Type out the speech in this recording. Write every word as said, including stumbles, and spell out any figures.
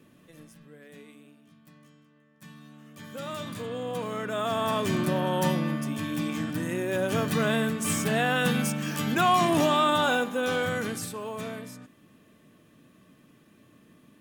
His brain. The Lord alone deliverance sends, no other source.